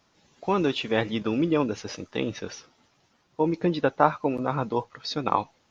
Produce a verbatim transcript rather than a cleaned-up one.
Quando eu tiver lido um milhão dessas sentenças, vou me candidatar como narrador profissional.